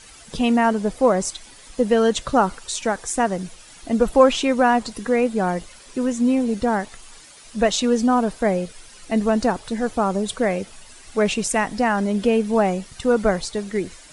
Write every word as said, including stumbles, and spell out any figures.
came out of the forest, the village clock struck seven, and before she arrived at the graveyard it was nearly dark. But she was not afraid, and went up to her father's grave, where she sat down and gave way to a burst of grief.